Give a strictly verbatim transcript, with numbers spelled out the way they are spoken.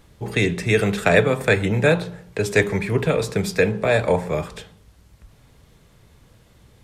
proprietären Treiber verhindert, dass der Computer aus dem Standby aufwacht.